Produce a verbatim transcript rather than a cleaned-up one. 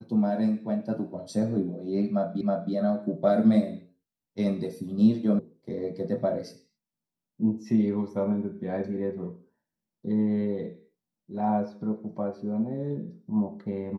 tomar en cuenta tu consejo y voy más bien, más bien a ocuparme en definir yo. ¿Qué, qué te parece? Sí, justamente te iba a decir eso. Eh, las preocupaciones como que